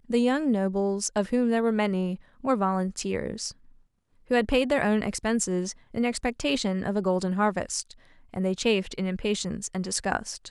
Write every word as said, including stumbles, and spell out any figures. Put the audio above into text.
The young nobles, of whom there were many, were volunteers, who had paid their own expenses in expectation of a golden harvest, and they chafed in impatience and disgust.